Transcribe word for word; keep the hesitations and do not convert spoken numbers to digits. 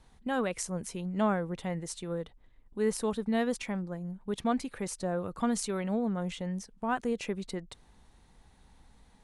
"No, Excellency, no," returned the steward, with a sort of nervous trembling, which Monte Cristo, a connoisseur in all emotions, rightly attributed